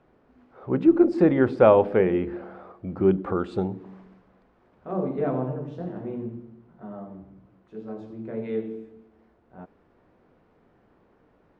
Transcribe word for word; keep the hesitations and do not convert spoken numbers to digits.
Would you consider yourself a good person? Oh yeah, one hundred percent. I mean, um, just last week I gave